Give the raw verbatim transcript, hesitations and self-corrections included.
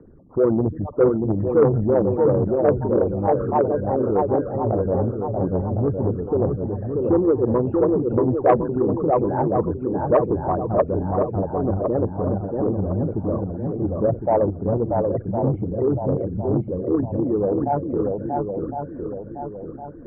Foreign Ministry spokesman Joe Young said yesterday that Al-Qaeda went after them as a mission of killing. Kim was among twenty many South Korean South activists abducted by Al-Qaeda in Afghanistan twenty months ago. His death follows the execution of thirty-two-year-old pastor.